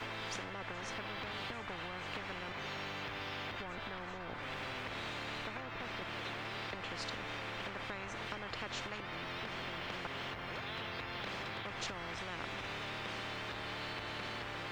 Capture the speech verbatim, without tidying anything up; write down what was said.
Some mothers have revenge noble work given them, want no more. The whole package interesting, and the phrase unattached label of Charles Lamb.